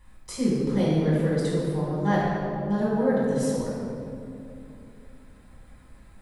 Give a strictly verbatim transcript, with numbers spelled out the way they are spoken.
two plainly refers to a formal letter, not a word of the sort.